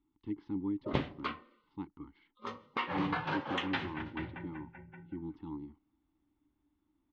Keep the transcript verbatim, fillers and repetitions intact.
Take subway to Brooklyn, Flatbush. And if the buzz way to go, he will tell you.